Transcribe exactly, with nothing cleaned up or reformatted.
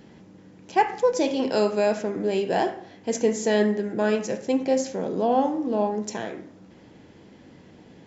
capital taking over from labour has concerned the minds of thinkers for a long long time